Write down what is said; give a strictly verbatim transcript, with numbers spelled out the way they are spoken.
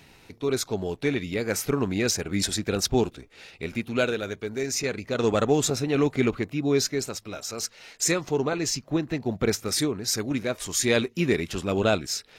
sectores como hotelería, gastronomía, servicios y transporte. El titular de la dependencia, Ricardo Barbosa, señaló que el objetivo es que estas plazas sean formales y cuenten con prestaciones, seguridad social y derechos laborales.